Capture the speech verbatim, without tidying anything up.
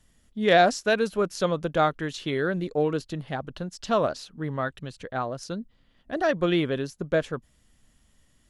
"Yes, that is what some of the doctors here and the oldest inhabitants tell us," remarked Mister Allison, "and I believe it is the better